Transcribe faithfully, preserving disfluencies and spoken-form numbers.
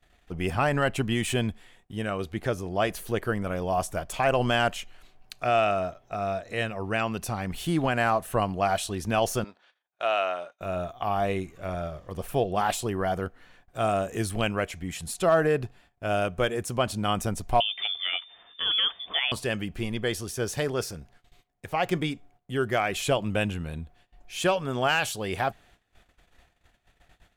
behind Retribution. You know, it was because of the lights flickering that I lost that title match. Uh, uh, and around the time he went out from Lashley's Nelson, uh, uh, I, uh, or the full Lashley rather, uh, is when Retribution started. Uh, but it's a bunch of nonsense. Apollo to M V P, and he basically says, hey, listen, if I can beat your guy, Shelton Benjamin, Shelton and Lashley have